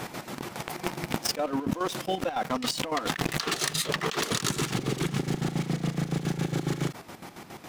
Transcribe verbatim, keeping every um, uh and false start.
It's got a reverse pullback on the start.